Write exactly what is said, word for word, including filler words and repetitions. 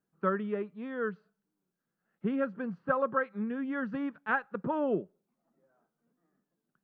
thirty-eight years. He has been celebrating New Year's Eve at the pool.